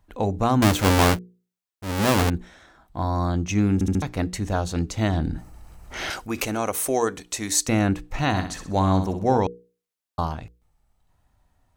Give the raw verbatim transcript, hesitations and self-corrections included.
Obama's remarks known on June second, two thousand ten. We cannot afford to stand pat while the world dies.